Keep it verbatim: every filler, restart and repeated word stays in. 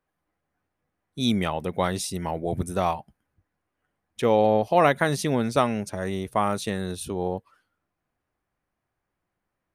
疫苗的关系吗？我不知道。就后来看新闻上才发现说，